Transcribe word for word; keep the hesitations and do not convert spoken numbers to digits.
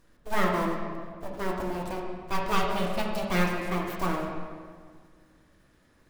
Ramen, the calculator, that likely fifty thousand cents down.